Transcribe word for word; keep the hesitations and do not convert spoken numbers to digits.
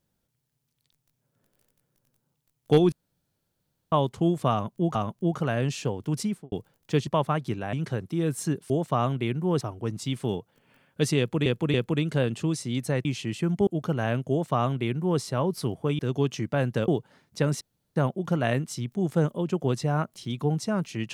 国务要突访乌港乌克兰首都基辅，这是爆发以来林肯第二次国防联络访问基辅，而且布列布列布林肯出席在第时宣布乌克兰国防联络小组会议，德国举办的将向乌克兰及部分欧洲国家提供价值